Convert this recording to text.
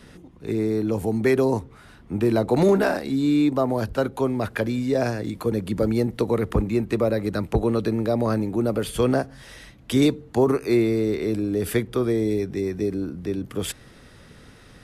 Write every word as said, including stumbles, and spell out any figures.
eh, los bomberos de la comuna, y vamos a estar con mascarillas y con equipamiento correspondiente para que tampoco no tengamos a ninguna persona que por eh, el efecto de, de, del, del proceso